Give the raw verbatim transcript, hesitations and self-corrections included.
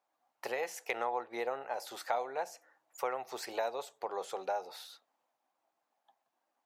Tres que no volvieron a sus jaulas fueron fusilados por los soldados.